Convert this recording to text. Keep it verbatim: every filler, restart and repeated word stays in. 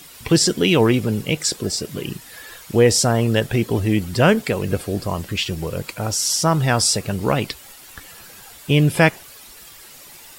implicitly or even explicitly, we're saying that people who don't go into full-time Christian work are somehow second-rate. In fact,